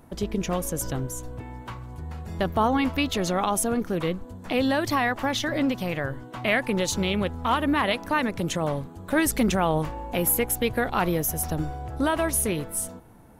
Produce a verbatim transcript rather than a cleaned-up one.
quality control systems. The following features are also included: a low tire pressure indicator, air conditioning with automatic climate control, cruise control, a six-speaker audio system, leather seats,